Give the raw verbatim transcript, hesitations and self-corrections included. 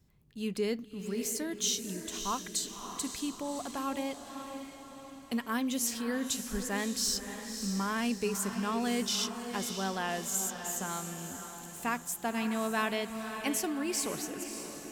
You did research, you talked to people about it, and I'm just here to present my basic knowledge as well as some facts that I know about it and some resources.